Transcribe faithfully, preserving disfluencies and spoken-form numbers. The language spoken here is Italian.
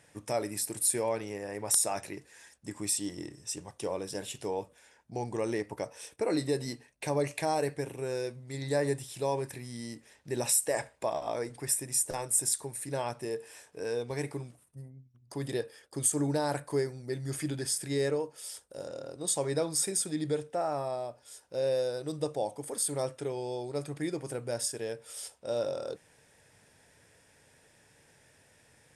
brutali distruzioni e ai massacri di cui si, si macchiò l'esercito mongolo all'epoca. Però l'idea di cavalcare per eh, migliaia di chilometri nella steppa, in queste distanze sconfinate, eh, magari con un, come dire, con solo un arco e, un- e il mio filo destriero, eh, non so, mi dà un senso di libertà eh, non da poco. Forse un altro, un altro periodo potrebbe essere eh,